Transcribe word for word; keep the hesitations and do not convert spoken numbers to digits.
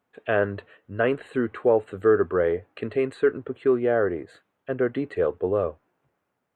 and ninth through twelfth vertebrae contain certain peculiarities, and are detailed below.